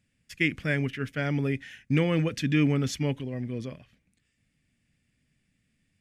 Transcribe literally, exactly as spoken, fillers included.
escape plan with your family, knowing what to do when the smoke alarm goes off?